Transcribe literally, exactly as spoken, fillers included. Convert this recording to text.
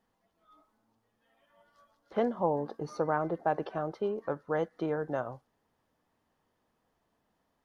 Pinhold is surrounded by the County of Red Deer No.